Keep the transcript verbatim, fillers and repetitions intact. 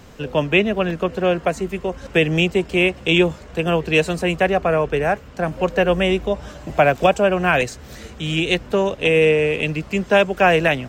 El convenio con Helicópteros del Pacífico permite que ellos tengan autorización sanitaria para operar transporte aeromédico para cuatro aeronaves, y esto eh, en distintas épocas del año.